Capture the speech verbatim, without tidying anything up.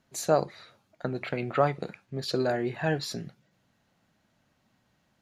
itself, and the train driver, Mister Larry Harrison.